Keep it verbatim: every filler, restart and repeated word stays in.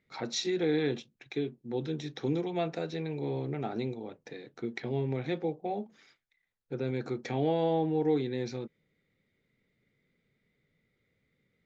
가치를 이렇게 뭐든지 돈으로만 따지는 거는 아닌 것 같아. 그 경험을 해보고, 그다음에 그 경험으로 인해서